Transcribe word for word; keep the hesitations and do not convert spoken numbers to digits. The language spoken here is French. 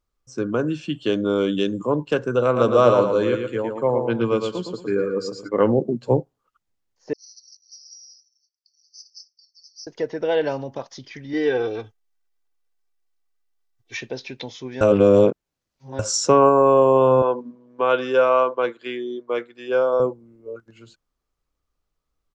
C'est magnifique. Il y a une, il y a une grande cathédrale là-bas, alors d'ailleurs, qui est encore en rénovation. Ça fait, euh, ça fait vraiment longtemps. C'est- Cette cathédrale, elle a un nom particulier. euh, je sais pas si tu t'en souviens. Ah, le- Ouais. Saint Malia Magri, Maglia, ou, euh, je sais